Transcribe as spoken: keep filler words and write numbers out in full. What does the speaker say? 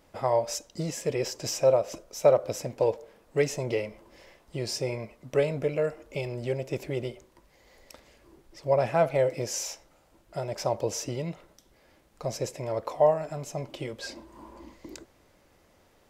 how easy it is to set up, set up a simple racing game using Brain Builder in Unity three D. So what I have here is an example scene consisting of a car and some cubes.